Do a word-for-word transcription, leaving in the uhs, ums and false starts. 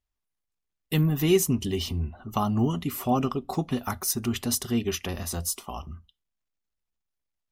Im Wesentlichen war nur die vordere Kuppelachse durch das Drehgestell ersetzt worden.